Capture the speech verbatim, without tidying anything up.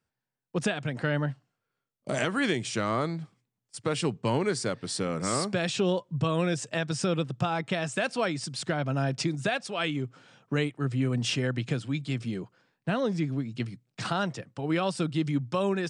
What's happening, Kramer? Uh, everything, Sean. Special bonus episode, huh? Special bonus episode of the podcast. That's why you subscribe on iTunes. That's why you rate, review, and share, because we give you, not only do we give you content, but we also give you bonus